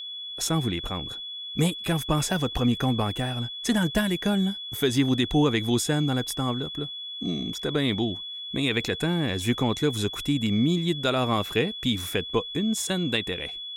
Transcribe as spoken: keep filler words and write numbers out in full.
sans vous les prendre. Mais quand vous pensez à votre premier compte bancaire, tu sais, dans le temps à l'école, là, vous faisiez vos dépôts avec vos cents dans la petite enveloppe. Là. Hum, c'était bien beau. Mais avec le temps, ce vieux compte-là vous a coûté des milliers de dollars en frais, puis vous ne faites pas une scène d'intérêt.